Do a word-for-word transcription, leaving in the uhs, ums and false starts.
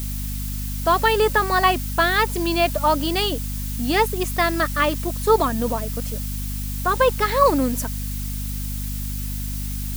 तपाईँले त मलाई पाँच मिनेट अघि नै यस स्थानमा आइपुग्छु भन्नुभएको थियो। तपाईँ कहाँ हुनुहुन्छ?